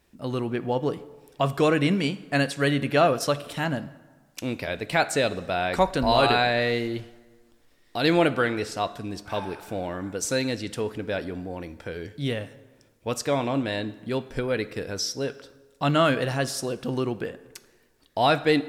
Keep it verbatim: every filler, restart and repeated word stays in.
a little bit wobbly. I've got it in me and it's ready to go. It's like a cannon. Okay, the cat's out of the bag. Cocked and loaded. I, I didn't want to bring this up in this public forum, but seeing as you're talking about your morning poo. Yeah. What's going on, man? Your poo etiquette has slipped. I know, it has slipped a little bit. I've been...